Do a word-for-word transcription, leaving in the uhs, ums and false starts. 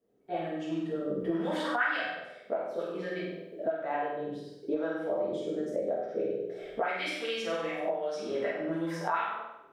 and G to, to move higher, right? So isn't it uh, bad news even for the instruments that you are trading, right? This means that we have O Z that moves up